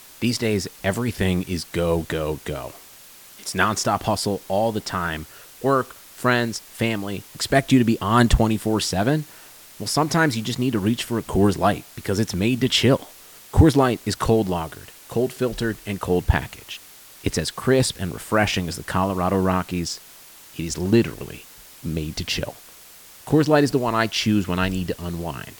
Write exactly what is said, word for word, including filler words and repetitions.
These days, everything is go, go, go. It's nonstop hustle all the time. Work, friends, family, expect you to be on twenty-four seven. Well, sometimes you just need to reach for a Coors Light because it's made to chill. Coors Light is cold lagered, cold filtered, and cold packaged. It's as crisp and refreshing as the Colorado Rockies. It is literally made to chill. Coors Light is the one I choose when I need to unwind.